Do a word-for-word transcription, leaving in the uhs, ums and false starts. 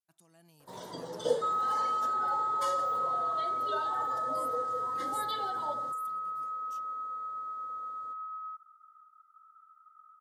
la neve.